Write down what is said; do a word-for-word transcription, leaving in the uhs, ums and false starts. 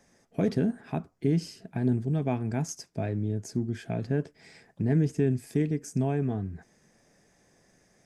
Heute habe ich einen wunderbaren Gast bei mir zugeschaltet, nämlich den Felix Neumann.